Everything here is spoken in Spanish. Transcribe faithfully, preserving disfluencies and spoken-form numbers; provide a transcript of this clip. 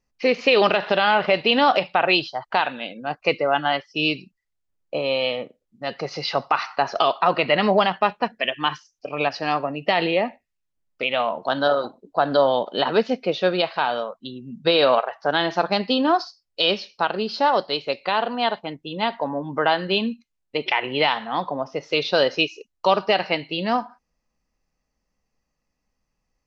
Sí, sí, un restaurante argentino es parrilla, es carne, no es que te van a decir, eh, no, qué sé yo, pastas, o- aunque tenemos buenas pastas, pero es más relacionado con Italia. Pero cuando, cuando las veces que yo he viajado y veo restaurantes argentinos, es parrilla o te dice carne argentina como un branding de calidad, ¿no? Como ese sello, decís corte argentino.